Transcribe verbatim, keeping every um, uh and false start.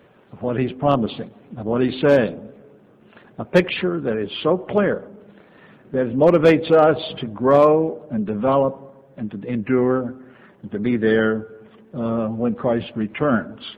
of what he's promising, of what he's saying. A picture that is so clear that it motivates us to grow and develop and to endure and to be there uh, when Christ returns.